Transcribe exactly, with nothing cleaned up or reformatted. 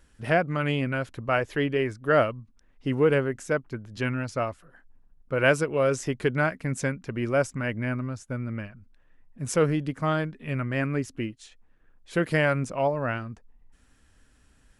Had money enough to buy three days' grub, he would have accepted the generous offer. But as it was, he could not consent to be less magnanimous than the men, and so he declined in a manly speech, shook hands all around,